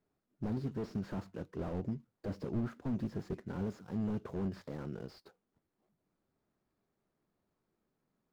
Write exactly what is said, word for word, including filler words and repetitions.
Manche Wissenschaftler glauben, dass der Ursprung dieses Signales ein Neutronenstern ist.